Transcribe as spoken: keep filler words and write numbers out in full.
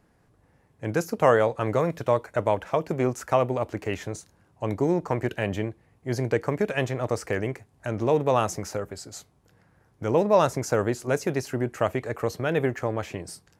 In this tutorial, I'm going to talk about how to build scalable applications on Google Compute Engine using the Compute Engine Autoscaling and load balancing services. The load balancing service lets you distribute traffic across many virtual machines,